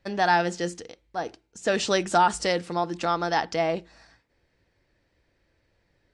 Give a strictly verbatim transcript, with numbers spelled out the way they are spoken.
and that I was just, like, socially exhausted from all the drama that day.